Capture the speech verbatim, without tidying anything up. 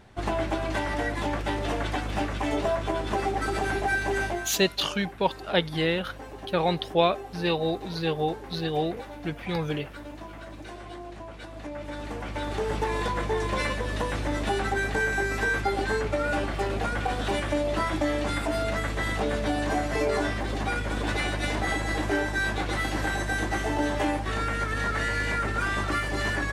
sept rue Porte Aguière, quarante-trois, zéro zéro zéro, Le Puy-en-Velay.